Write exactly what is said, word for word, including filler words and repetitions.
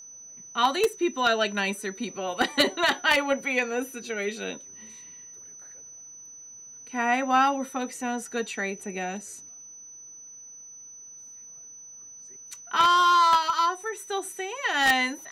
All these people are like nicer people than I would be in this situation. Okay, well, we're focusing on his good traits, I guess. Oh, Alfred still stands.